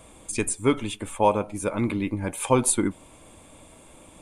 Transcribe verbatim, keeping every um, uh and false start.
ist jetzt wirklich gefordert, diese Angelegenheit voll zu üben.